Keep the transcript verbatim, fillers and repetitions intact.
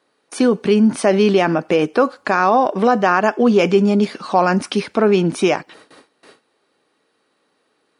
Ciju princa Vilijama petog kao vladara Ujedinjenih holandskih provincija.